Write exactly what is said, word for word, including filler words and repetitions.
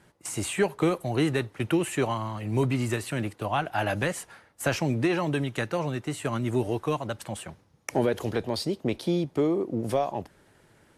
c'est sûr qu'on risque d'être plutôt sur un, une mobilisation électorale à la baisse, sachant que déjà en deux mille quatorze, on était sur un niveau record d'abstention. On va être complètement cynique, mais qui peut ou va en